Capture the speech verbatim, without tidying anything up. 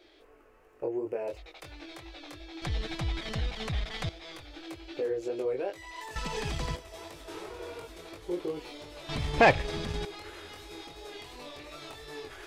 a Woobat. There is a Noibat. Oh gosh. Heck!